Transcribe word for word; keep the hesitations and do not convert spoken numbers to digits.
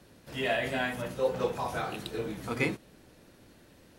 Yeah, exactly. They'll, they'll pop out. It'll be okay.